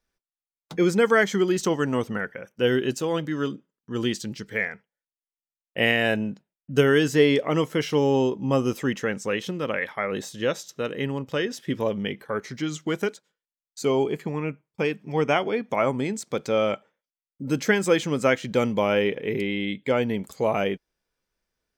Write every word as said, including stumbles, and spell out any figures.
it was never actually released over in North America. There, it's only be re- released in Japan. And there is a unofficial Mother three translation that I highly suggest that anyone plays. People have made cartridges with it. So if you want to play it more that way, by all means. But uh, the translation was actually done by a guy named Clyde.